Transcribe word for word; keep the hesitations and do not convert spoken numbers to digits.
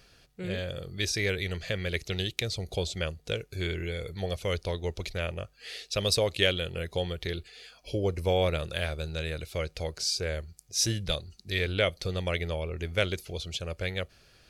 Mm. Eh, vi ser inom hemelektroniken som konsumenter hur eh, många företag går på knäna. Samma sak gäller när det kommer till hårdvaran, även när det gäller företagssidan. Eh, det är lövtunna marginaler och det är väldigt få som tjänar pengar.